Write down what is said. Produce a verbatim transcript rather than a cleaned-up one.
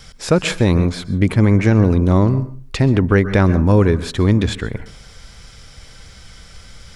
Such things, becoming generally known, tend to break down the motives to industry.